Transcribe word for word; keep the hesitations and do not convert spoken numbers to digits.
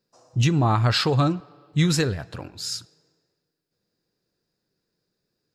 de Maha Chohan e os elétrons.